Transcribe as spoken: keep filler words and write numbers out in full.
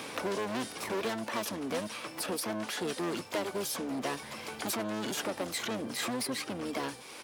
도로 및 교량 파손 등 재산 피해도 잇따르고 있습니다. 이상 이 시각 간출은 수요 소식입니다.